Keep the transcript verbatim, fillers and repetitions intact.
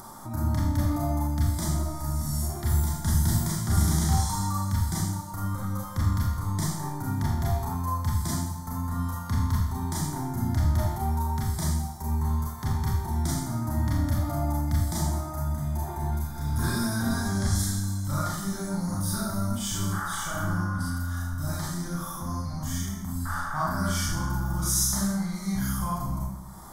همش رو قصه میخوام